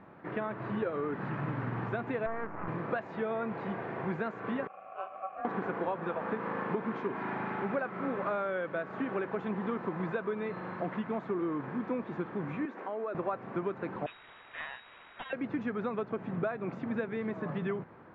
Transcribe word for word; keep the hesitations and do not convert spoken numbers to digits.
Quelqu'un qui, euh, qui vous intéresse, qui vous passionne, qui vous inspire. Je pense que ça pourra vous apporter beaucoup de choses. Donc voilà, pour euh, bah, suivre les prochaines vidéos, il faut vous abonner en cliquant sur le bouton qui se trouve juste en haut à droite de votre écran. D'habitude, j'ai besoin de votre feedback, donc si vous avez aimé cette vidéo,